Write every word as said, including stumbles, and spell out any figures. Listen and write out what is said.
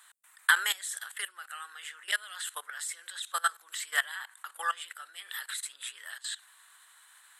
A més, afirma que la majoria de les poblacions es poden considerar ecològicament extingides.